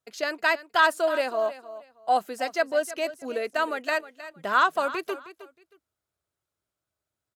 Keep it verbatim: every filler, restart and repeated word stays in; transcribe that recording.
Election काय कासोव रे हो. ऑफिसाचे बसकेंत उलयता म्हटल्यार धा फावटीं तूं